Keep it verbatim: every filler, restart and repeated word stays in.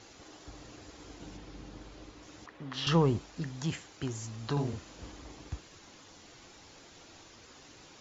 джой иди в пизду